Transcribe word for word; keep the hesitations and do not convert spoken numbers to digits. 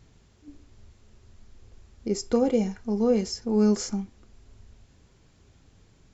история лоис уилсон